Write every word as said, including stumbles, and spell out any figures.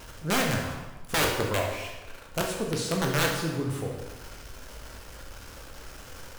There, thought Gavroche, that's what the summer nights are good for.